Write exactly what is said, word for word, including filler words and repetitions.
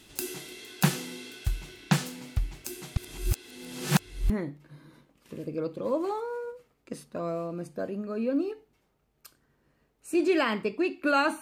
Aspettate che lo trovo, che sto, mi sto ringoglionì. Sigillante Quick Gloss